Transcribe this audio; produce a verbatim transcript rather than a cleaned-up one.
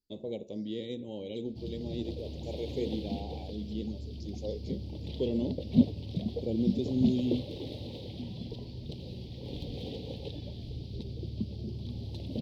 no pagar tan bien o haber algún problema ahí de que va a tocar referir a alguien, no sé, quién sabe qué, pero no, realmente son muy...